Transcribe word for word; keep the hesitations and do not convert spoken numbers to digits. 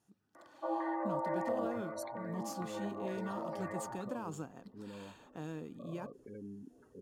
No, to by to ale moc sluší i na atletické dráze. Jak